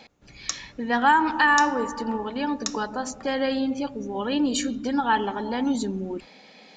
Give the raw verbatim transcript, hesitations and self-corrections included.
Dɣa aɛawed n tmuɣli deg waṭas n tarayin tiqburin icudden ɣer lɣella n uzemmur.